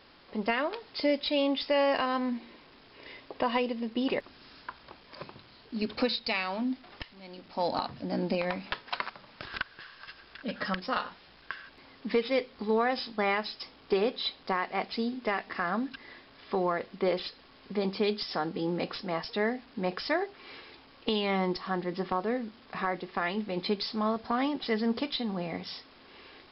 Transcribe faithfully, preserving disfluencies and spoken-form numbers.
up and down to change the um, the height of the beater. You push down and then you pull up, and then there it comes off. Visit laura's last ditch dot etsy dot com for this vintage Sunbeam Mixmaster mixer and hundreds of other hard to find vintage small appliances and kitchenwares.